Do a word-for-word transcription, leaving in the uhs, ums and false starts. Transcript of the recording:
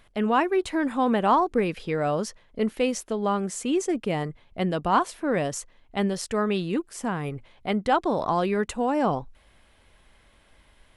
And why return home at all, brave heroes, and face the long seas again, and the Bosphorus, and the stormy Euxine, and double all your toil?